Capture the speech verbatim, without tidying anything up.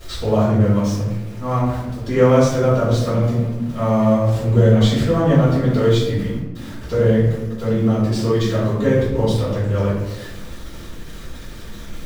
spolahlivé vlastne. No a T L S, teda tá vrstva nad tým uh, funguje na šifrovanie, nad tým je to H T T P, ktoré, ktorý má tie slovíčka ako get, post a tak ďalej.